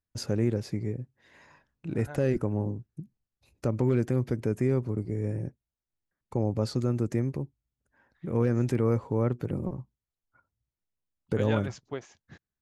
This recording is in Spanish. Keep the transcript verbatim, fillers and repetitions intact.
salir, así que está Ajá. ahí como, tampoco le tengo expectativa porque como pasó tanto tiempo, obviamente lo voy a jugar, pero, Pero pero ya bueno, después.